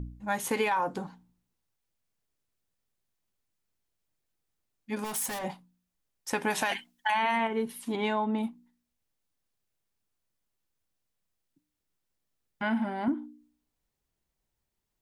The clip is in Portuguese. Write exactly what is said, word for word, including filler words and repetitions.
Vai seriado. E você? Você prefere série, filme? Uhum.